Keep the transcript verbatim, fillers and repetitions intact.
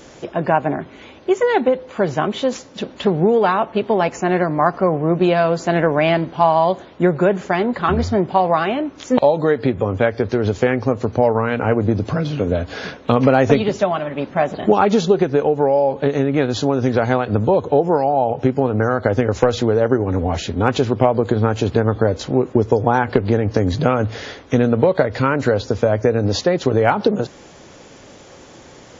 a governor. Isn't it a bit presumptuous to, to rule out people like Senator Marco Rubio, Senator Rand Paul, your good friend, Congressman Paul Ryan? All great people. In fact, if there was a fan club for Paul Ryan, I would be the president of that. Um, but I think but you just don't want him to be president. Well, I just look at the overall, and again, this is one of the things I highlight in the book. Overall, people in America, I think, are frustrated with everyone in Washington, not just Republicans, not just Democrats, with, with the lack of getting things done. And in the book, I contrast the fact that in the states where the optimism